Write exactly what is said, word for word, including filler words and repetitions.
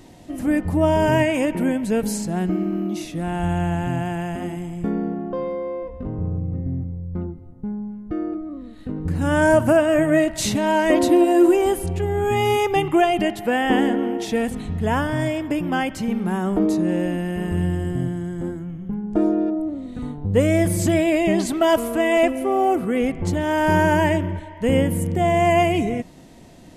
through quiet rooms of sunshine. Cover a childhood with dream and great adventures, climbing mighty mountains. This is my favorite time, this day